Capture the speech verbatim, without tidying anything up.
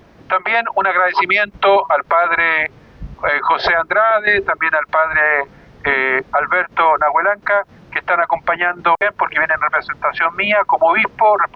También un agradecimiento al padre eh, José Andrade, también al padre eh, Alberto Nahuelanca, que están acompañando, porque vienen en representación mía como obispo.